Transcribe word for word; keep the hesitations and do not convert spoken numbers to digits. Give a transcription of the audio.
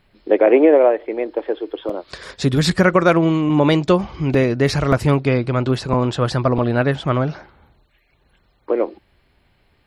de cariño y de agradecimiento hacia su persona. Si tuvieses que recordar un momento de, de esa relación que, que mantuviste con Sebastián Palomo Linares, Manuel. Bueno,